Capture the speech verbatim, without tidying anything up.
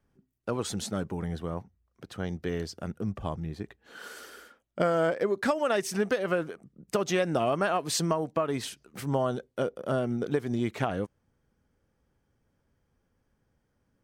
There was some snowboarding as well, between beers and oompa music. Uh, it culminated in a bit of a dodgy end, though. I met up with some old buddies from mine uh, um, that live in the U K.